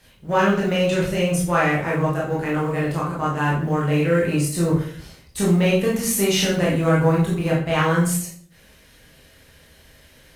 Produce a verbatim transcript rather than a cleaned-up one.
One of the major things why I wrote that book, I know we're going to talk about that more later, is to, to make the decision that you are going to be a balanced